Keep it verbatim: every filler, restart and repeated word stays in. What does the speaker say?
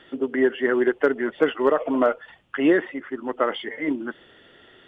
المندوبيه الجهويه للتربيه والسجل ورقم قياسي في المترشحين